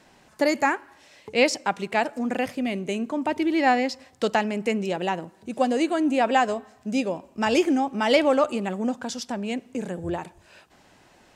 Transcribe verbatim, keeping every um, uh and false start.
Treta es aplicar un régimen de incompatibilidades totalmente endiablado. Y cuando digo endiablado, digo maligno, malévolo y en algunos casos también irregular.